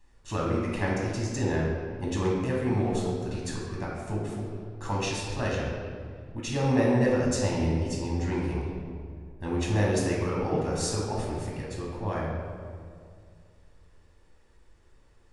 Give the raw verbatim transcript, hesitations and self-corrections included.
Slowly the Count ate his dinner, enjoying every morsel that he took with that thoughtful, conscious pleasure which young men never attain in eating and drinking, and which men as they grow older so often forget to acquire.